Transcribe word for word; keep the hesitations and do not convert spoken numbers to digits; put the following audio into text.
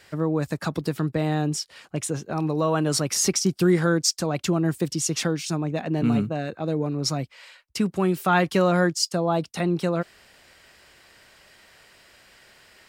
with a couple different bands. Like on the low end, it was like sixty-three hertz to like two hundred fifty-six hertz or something like that. And then mm-hmm. like the other one was like two point five kilohertz to like ten kilohertz.